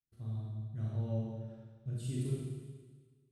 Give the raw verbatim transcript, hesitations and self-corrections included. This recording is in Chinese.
啊，然后呃去做